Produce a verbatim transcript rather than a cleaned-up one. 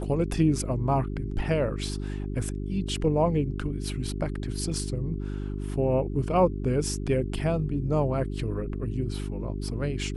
Qualities are marked in pairs, as each belonging to its respective system, for without this there can be no accurate or useful observation.